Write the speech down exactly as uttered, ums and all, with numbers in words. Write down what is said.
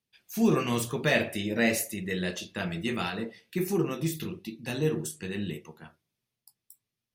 Furono scoperti resti della città medievale che furono distrutti dalle ruspe dell'epoca.